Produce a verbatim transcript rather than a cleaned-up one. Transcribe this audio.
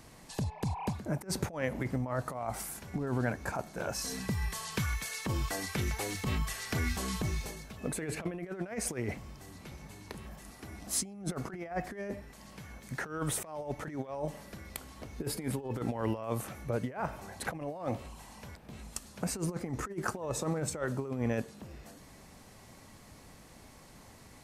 At this point, we can mark off where we're going to cut this. Looks like it's coming together nicely. Seams are pretty accurate. The curves follow pretty well. This needs a little bit more love, but yeah, it's coming along. This is looking pretty close, so I'm going to start gluing it